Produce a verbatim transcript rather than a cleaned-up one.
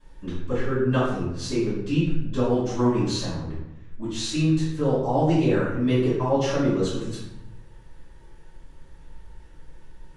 but heard nothing save a deep, dull droning sound, which seemed to fill all the air and make it all tremulous with its